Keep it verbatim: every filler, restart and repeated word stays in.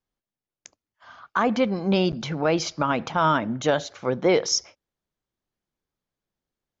I didn't need to waste my time just for this.